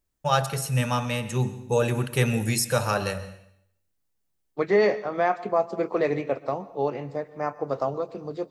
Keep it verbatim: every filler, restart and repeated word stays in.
आज के सिनेमा में जो बॉलीवुड के मूवीज का हाल है। मुझे मैं आपकी बात से बिल्कुल एग्री करता हूँ और इनफैक्ट मैं आपको बताऊंगा कि मुझे